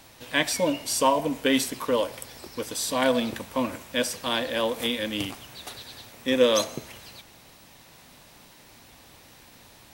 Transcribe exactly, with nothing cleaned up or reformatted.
Excellent solvent-based acrylic with a silane component, S I L A N E. It uh,